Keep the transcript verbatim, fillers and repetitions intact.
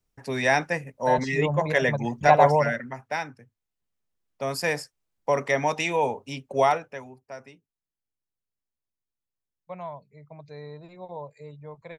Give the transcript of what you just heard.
estudiantes o Ha sido médicos muy que les gusta, pues, halagadora. saber bastante. Entonces, ¿por qué motivo y cuál te gusta a ti? Bueno, eh, como te digo, eh, yo creo